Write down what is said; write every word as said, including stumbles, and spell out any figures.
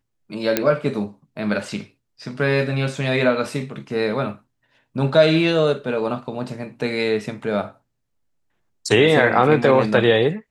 Y al igual que tú, en Brasil. Siempre he tenido el sueño de ir a Brasil porque, bueno, nunca he ido, pero conozco mucha gente que siempre va. Sí, Debe ser ¿a a dónde muy, te muy lindo. gustaría ir?